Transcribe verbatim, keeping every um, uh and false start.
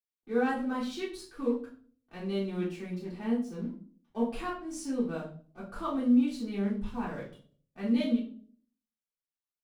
You're either my ship's cook, and then you were treated handsome, or Captain Silver, a common mutineer and pirate, and then you...